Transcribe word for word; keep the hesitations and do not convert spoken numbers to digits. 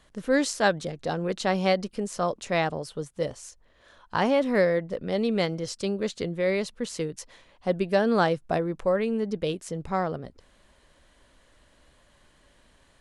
The first subject on which I had to consult Traddles was this. I had heard that many men distinguished in various pursuits had begun life by reporting the debates in Parliament.